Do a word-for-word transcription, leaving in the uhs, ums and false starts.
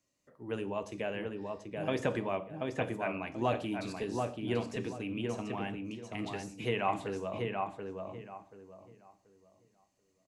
really well together, really well together. I always tell people, I always tell people I'm like lucky, just because lucky. You don't typically meet someone and just hit it off really well, hit it off really well, hit it off really well.